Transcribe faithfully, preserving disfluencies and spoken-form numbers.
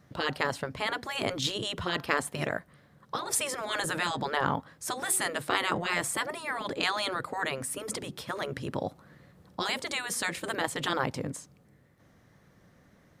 podcast from Panoply and G E Podcast Theater. All of season one is available now, so listen to find out why a seventy-year-old alien recording seems to be killing people. All you have to do is search for the message on iTunes.